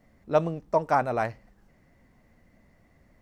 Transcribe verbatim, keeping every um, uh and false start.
แล้วมึงต้องการอะไร